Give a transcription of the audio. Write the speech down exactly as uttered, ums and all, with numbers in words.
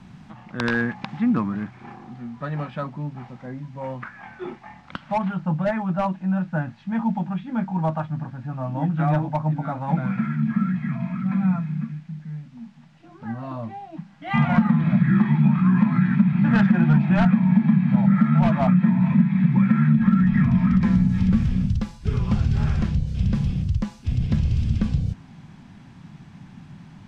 Dzień dobry. Panie Marszałku, Wysoka Izbo. Soldiers obey without inner sense. Śmiechu poprosimy, kurwa, taśmę profesjonalną, żebym ja chłopakom pokazał. No. Ty wiesz, kiedy dojść, nie? No, uwaga.